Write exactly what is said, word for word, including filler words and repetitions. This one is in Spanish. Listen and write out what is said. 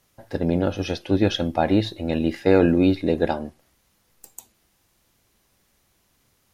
Terminó sus estudios en París en el Liceo Louis le Grand.